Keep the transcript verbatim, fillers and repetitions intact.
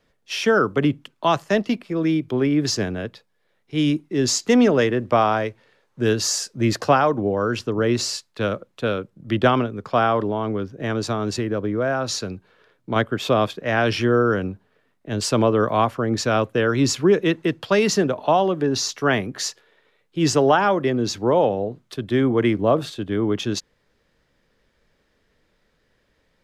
Sure, but he authentically believes in it. He is stimulated by this these cloud wars, the race to, to be dominant in the cloud, along with Amazon's A W S and Microsoft's Azure and and some other offerings out there. He's re- it, it plays into all of his strengths. He's allowed in his role to do what he loves to do, which is